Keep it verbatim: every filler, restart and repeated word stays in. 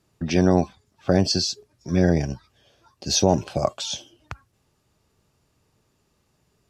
General Francis Marion, the Swamp Fox.